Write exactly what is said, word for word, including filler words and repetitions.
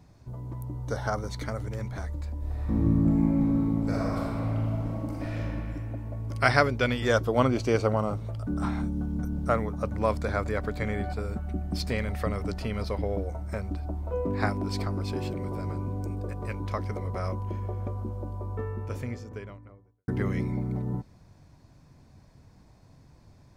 to have this kind of an impact. Uh, I haven't done it yet, but one of these days I want to, I'd love to have the opportunity to stand in front of the team as a whole and have this conversation with them and, and talk to them about the things that they don't know that they're doing